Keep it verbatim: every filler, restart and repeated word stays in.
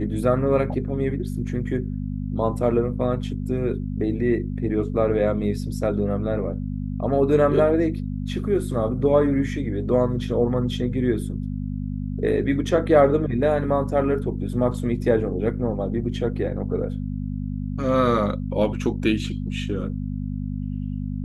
E, düzenli olarak yapamayabilirsin. Çünkü mantarların falan çıktığı belli periyotlar veya mevsimsel dönemler var. Ama o Evet. dönemlerde çıkıyorsun abi, doğa yürüyüşü gibi. Doğanın içine, ormanın içine giriyorsun. E, bir bıçak yardımıyla hani mantarları topluyorsun. Maksimum ihtiyacın olacak normal bir bıçak, yani o kadar. Ha, abi çok değişikmiş ya.